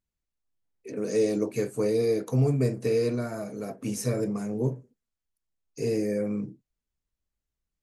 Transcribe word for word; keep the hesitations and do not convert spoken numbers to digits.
eh, lo que fue, cómo inventé la, la pizza de mango. Eh,